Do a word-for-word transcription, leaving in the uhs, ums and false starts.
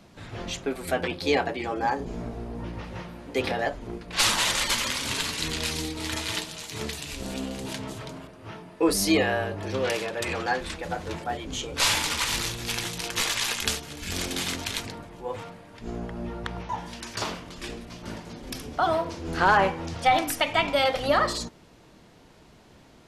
Je peux vous fabriquer un papier journal, des crevettes, aussi, euh, toujours avec un papier journal, je suis capable de faire des chiens. Wow. Bonjour. Hi. J'arrive du spectacle de brioche.